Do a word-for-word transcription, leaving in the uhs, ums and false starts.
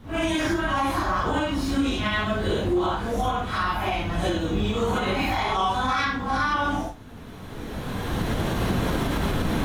ไม่ได้คือมันไร้สาระเว้ยชื่ออีกงานมันเกิดกูอ่ะทุกคนพาแฟนมาเจอมีมือคนเดียวที่แฟนร้องข้างล่างว่า